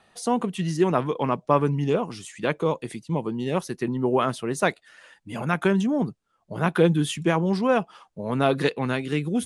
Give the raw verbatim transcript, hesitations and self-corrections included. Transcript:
Sans, comme tu disais, on n'a on a pas Von Miller, je suis d'accord, effectivement, Von Miller, c'était le numéro un sur les sacs, mais on a quand même du monde. On a quand même de super bons joueurs. On a, on a Greg Rousseau,